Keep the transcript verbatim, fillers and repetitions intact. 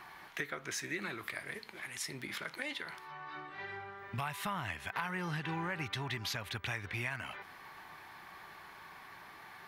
Take out the C D and I look at it, and it's in B flat major. By five, Ariel had already taught himself to play the piano.